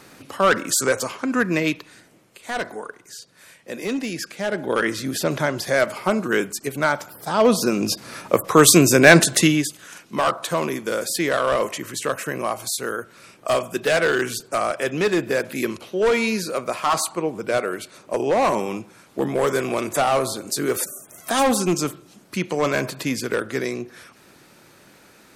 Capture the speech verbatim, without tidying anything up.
parties. So that's one hundred eight categories. And in these categories, you sometimes have hundreds, if not thousands, of persons and entities. Mark Toney, the C R O, Chief Restructuring Officer of the debtors, uh, admitted that the employees of the hospital, the debtors, alone were more than one thousand. So we have thousands of people and entities that are getting